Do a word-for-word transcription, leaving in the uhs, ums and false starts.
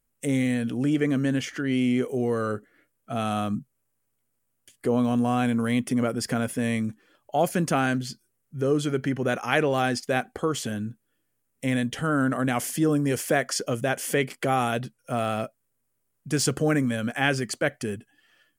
and leaving a ministry or um, going online and ranting about this kind of thing, oftentimes those are the people that idolized that person and in turn are now feeling the effects of that fake God uh, disappointing them as expected.